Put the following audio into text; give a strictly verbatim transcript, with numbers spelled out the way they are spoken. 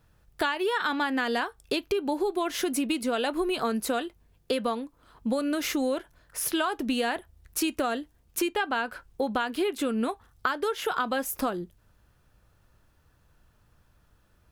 কারিয়া আমা নালা একটি বহুবর্ষজীবী জলাভূমি অঞ্চল এবং বন্য শুয়োর, স্লথ বিয়ার, চিতল, চিতাবাঘ ও বাঘের জন্য আদর্শ আবাসস্থল।